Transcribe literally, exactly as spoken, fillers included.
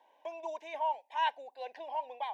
มึงดูที่ห้องผ้ากูเกินครึ่งห้องมึงเปล่า